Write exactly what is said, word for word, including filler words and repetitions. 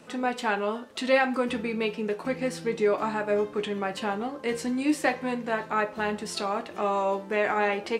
To my channel. Today I'm going to be making the quickest video I have ever put in my channel. It's a new segment that I plan to start uh, where I take